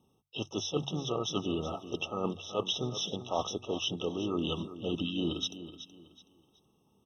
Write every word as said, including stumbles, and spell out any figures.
If the symptoms are severe, the term substance intoxication delirium may be used.